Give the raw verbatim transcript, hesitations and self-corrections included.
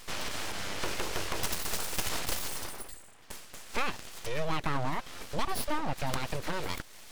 Hey, you like our work? Let us know if you like and comment.